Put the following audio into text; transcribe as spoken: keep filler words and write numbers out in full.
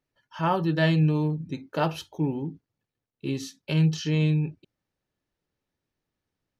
How did I know the cap's crew is entering